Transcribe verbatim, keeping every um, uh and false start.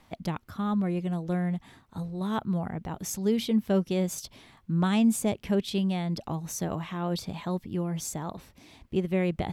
dot com, where you're going to learn a lot more about solution-focused mindset coaching and also how to help yourself be the very best